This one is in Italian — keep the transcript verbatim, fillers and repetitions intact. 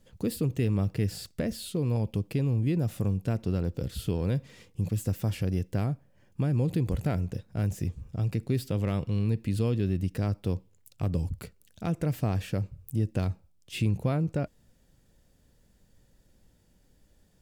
Questo è un tema che spesso noto che non viene affrontato dalle persone in questa fascia di età, ma è molto importante, anzi anche questo avrà un episodio dedicato ad hoc. Altra fascia di età, cinquanta